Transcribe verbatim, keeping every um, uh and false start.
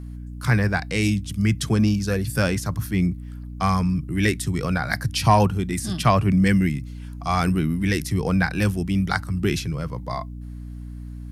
kind of that age, mid twenties, early thirties type of thing, um, relate to it on that, like a childhood, it's mm. a childhood memory, uh, and we relate to it on that level, being black and British and whatever. But